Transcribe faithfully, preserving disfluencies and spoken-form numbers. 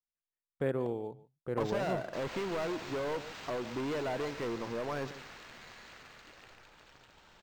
Pero, pero O sea, bueno, es que igual yo ah, vi el área en que nos íbamos a,